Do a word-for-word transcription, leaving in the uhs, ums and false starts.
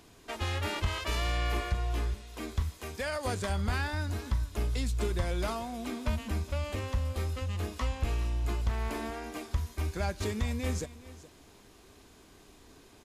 There was a man, he stood alone, clutching in his